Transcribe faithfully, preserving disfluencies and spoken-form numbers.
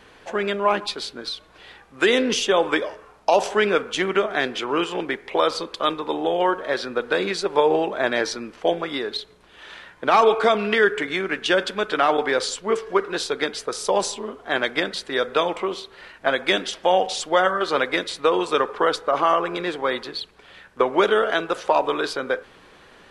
offering in righteousness. Then shall the offering of Judah and Jerusalem be pleasant unto the Lord, as in the days of old, and as in former years. And I will come near to you to judgment, and I will be a swift witness against the sorcerer, and against the adulterers, and against false swearers, and against those that oppress the hireling in his wages, the widow and the fatherless, and the